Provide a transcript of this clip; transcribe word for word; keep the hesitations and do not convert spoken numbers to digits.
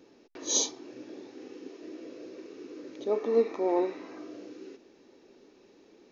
теплый пол